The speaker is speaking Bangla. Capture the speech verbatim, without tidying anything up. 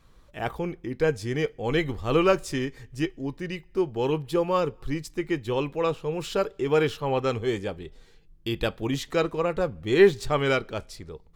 এখন এটা জেনে অনেক ভালো লাগছে যে অতিরিক্ত বরফ জমা আর ফ্রিজ থেকে জল পড়ার সমস্যার এবারে সমাধান হয়ে যাবে। এটা পরিষ্কার করাটা বেশ ঝামেলার কাজ ছিল।